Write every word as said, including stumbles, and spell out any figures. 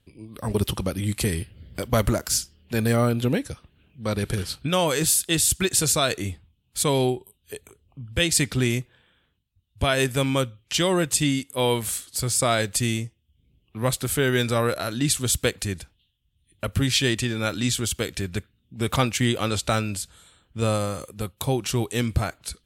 I'm going to talk about the U K, by blacks than they are in Jamaica by their peers. No, it's it's split society. So basically, by the majority of society, Rastafarians are at least respected, appreciated, and at least respected. The the country understands the the cultural impact